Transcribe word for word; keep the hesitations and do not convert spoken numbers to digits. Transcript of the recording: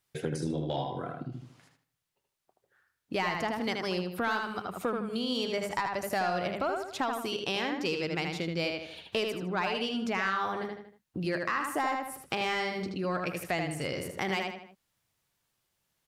difference in the long run. Yeah, definitely. From, for me, this episode, and both Chelsea and David mentioned it, it's writing down your assets and your expenses. And I